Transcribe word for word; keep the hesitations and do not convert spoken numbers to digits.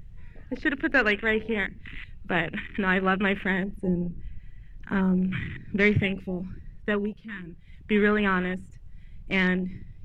I should have put that like right here. But no, I love my friends, and um, very thankful that we can be really honest and